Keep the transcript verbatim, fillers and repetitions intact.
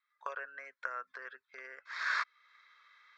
করেননি তাদেরকে